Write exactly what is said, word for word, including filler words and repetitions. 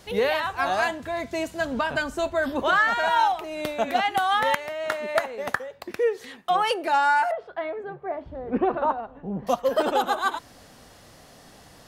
Yes, ang uh, Ann Curtis ng Batang Super Booster. Wow! Ganon? Yay! Oh my gosh! I'm so pressured. Wow!